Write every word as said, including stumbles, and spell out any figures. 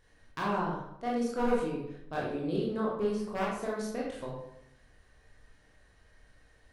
Ah, that is good of you, but you need not be quite so respectful.